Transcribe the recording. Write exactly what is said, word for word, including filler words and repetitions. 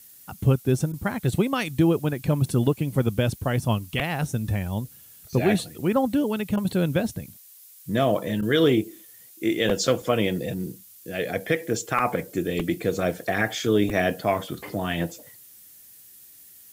put this in practice. We might do it when it comes to looking for the best price on gas in town, but exactly. we we don't do it when it comes to investing. No, and really, and it's so funny, and, and I, I picked this topic today because I've actually had talks with clients